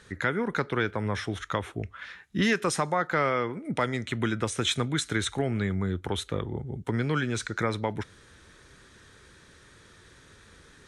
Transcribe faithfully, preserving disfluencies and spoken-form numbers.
И ковер, который я там нашел в шкафу. И эта собака, ну, поминки были достаточно быстрые, скромные. Мы просто помянули несколько раз бабушку.